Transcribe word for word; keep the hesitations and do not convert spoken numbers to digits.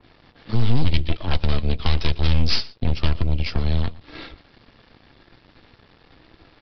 I don't know, you could offer up in a contact lens, you know, try for them to try out.